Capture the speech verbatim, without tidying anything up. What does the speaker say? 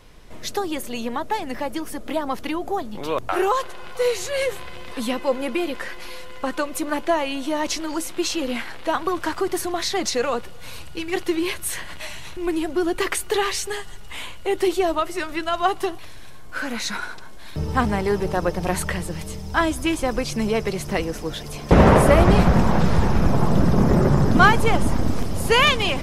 Что если Яматай находился прямо в треугольнике? Вот. Рот, ты жив? Я помню берег, потом темнота, и я очнулась в пещере. Там был какой-то сумасшедший Рот и мертвец. Мне было так страшно. Это я во всем виновата. Хорошо. Она любит об этом рассказывать. А здесь обычно я перестаю слушать. Сэмми? Матиас! Сэмми!